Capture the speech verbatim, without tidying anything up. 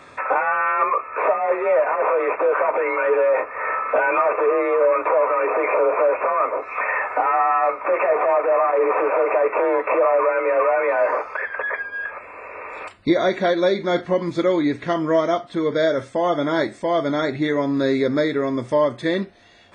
Um, so yeah, hopefully you're still copying me there. Uh, nice to hear you on twelve ninety-six for the first time. Um, V K five L A, this is V K two Kilo Romeo Romeo. Yeah, okay, lead, no problems at all. You've come right up to about a five and eight, five and eight here on the uh, meter on the five ten.